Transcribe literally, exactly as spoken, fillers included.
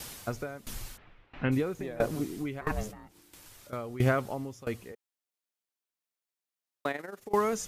has that. And the other thing yeah. that we, we have, uh, we have almost like a planner for us,